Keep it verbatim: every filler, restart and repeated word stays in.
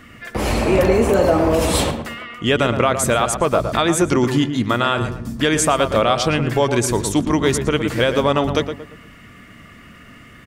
Je li izgledamo? Jedan brak se raspada, ali za drugi ima nade. Jelisaveta Orašanin bodri svog supruga iz prvih redova na utakmici.